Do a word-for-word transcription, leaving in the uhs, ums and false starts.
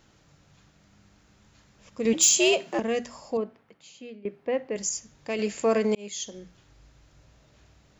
включи ред хот чили пеперс калифорникейшн